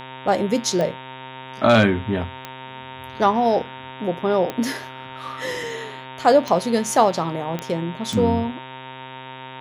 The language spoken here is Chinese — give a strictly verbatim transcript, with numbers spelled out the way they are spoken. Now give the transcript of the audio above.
like invigilate。哦 yeah。然后我朋友他就跑去跟校长聊天，他说。嗯